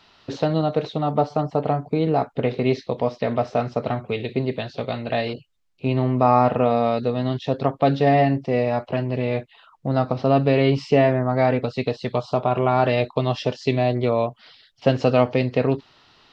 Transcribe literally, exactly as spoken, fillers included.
Essendo una persona abbastanza tranquilla, preferisco posti abbastanza tranquilli, quindi penso che andrei in un bar eh, dove non c'è troppa gente a prendere una cosa da bere insieme, magari così che si possa parlare e conoscersi meglio senza troppe interruzioni.